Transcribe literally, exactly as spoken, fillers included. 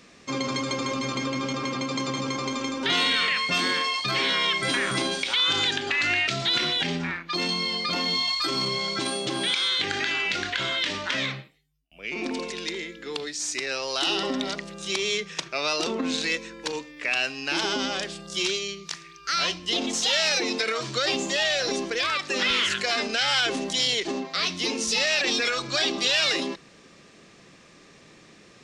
Лапки в луже у канавки. Один серый, другой белый спрятались в канавки. Один серый, другой белый.